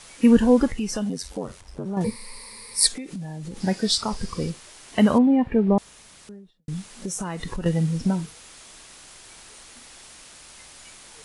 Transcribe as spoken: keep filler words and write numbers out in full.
He would hold a piece on his fork to the light, scrutinize it microscopically, and only after long deliberation decide to put it in his mouth.